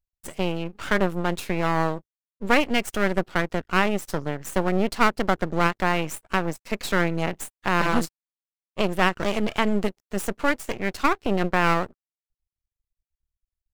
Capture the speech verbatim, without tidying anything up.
a part of Montreal right next door to the part that I used to live. So when you talked about the black ice, I was picturing it. Um, exactly. And, and the, the supports that you're talking about,